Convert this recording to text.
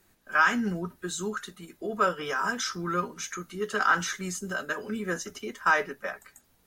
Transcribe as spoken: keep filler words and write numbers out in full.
Reinmuth besuchte die Oberrealschule und studierte anschließend an der Universität Heidelberg.